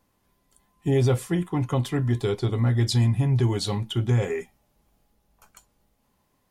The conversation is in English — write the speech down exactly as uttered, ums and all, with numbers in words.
He is a frequent contributor to the magazine Hinduism Today.